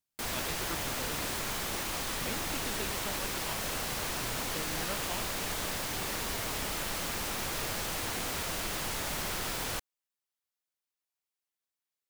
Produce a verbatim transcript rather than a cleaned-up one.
Uh, mainly because they just don't like to talk. And you're not talking.